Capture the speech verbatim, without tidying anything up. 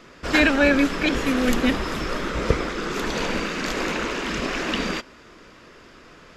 Первая рыбка сегодня.